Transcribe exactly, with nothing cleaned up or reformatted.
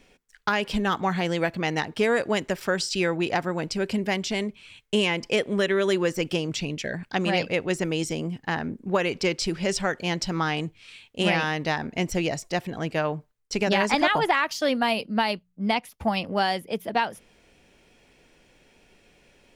I cannot more highly recommend that. Garrett went the first year we ever went to a convention, and it literally was a game changer. I mean, right. it, it was amazing um, what it did to his heart and to mine. And right. um, and so, yes, definitely go together yeah, as a and couple. That was actually my my next point was it's about